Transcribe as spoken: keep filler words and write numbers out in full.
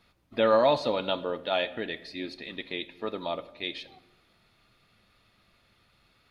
There are also a number of diacritics used to indicate further modification.